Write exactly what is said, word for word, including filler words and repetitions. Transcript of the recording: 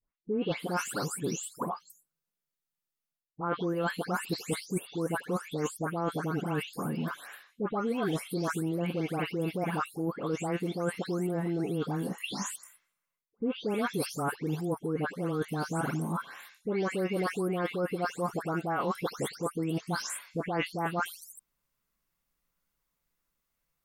Yhdessä rakkausviikkoa. Alkuillassa kasvikset tikkuivat kosteissa valtavan raikkoina. Jopa vihanneskinäkin lehdenkärkien terhakkuus oli täysin toista kuin myöhemmin iltallessa. Liikkeen asiakkaatkin huokuivat eloisaa tarmoa, sen näköisenä kuin aikoisivat kohta kantaa ostokset kotiinsa ja täyttää vasta.